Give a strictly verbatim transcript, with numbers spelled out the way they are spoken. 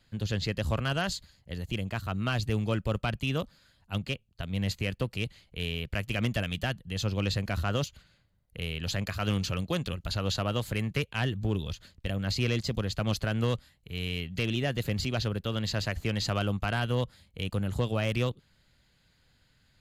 Entonces, en siete jornadas, es decir, encaja más de un gol por partido, aunque también es cierto que eh, prácticamente la mitad de esos goles encajados Eh, los ha encajado en un solo encuentro, el pasado sábado frente al Burgos. Pero aún así el Elche pues, está mostrando eh, debilidad defensiva, sobre todo en esas acciones a balón parado, eh, con el juego aéreo.